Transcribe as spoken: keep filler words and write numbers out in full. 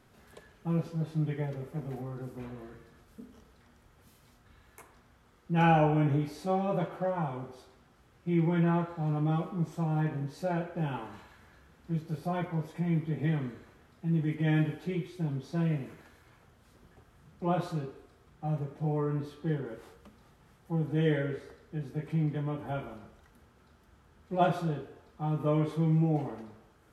Let us listen together for the word of the Lord. Now, when he saw the crowds, he went up on a mountainside and sat down. His disciples came to him, and he began to teach them, saying, Blessed are the poor in spirit, for theirs is the kingdom of heaven. Blessed are those who mourn,